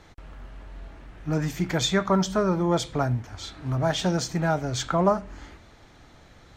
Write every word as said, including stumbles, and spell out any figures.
L'edificació consta de dues plantes, la baixa destinada a escola